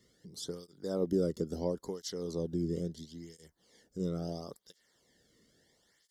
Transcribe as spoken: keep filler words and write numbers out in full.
So that'll be like at the hardcore shows. I'll do the N G G A, and then I'll